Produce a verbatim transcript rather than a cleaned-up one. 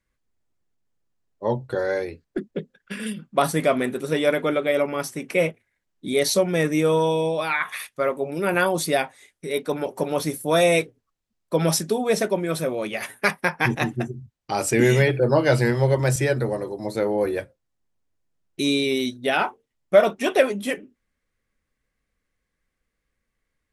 Ok. Básicamente. Entonces yo recuerdo que yo lo mastiqué y eso me dio, ah, pero como una náusea, eh, como, como si fue, como si tú hubiese comido cebolla. Así mismo, ¿no? Que así mismo que me siento cuando como cebolla. Y ya, pero yo te, yo-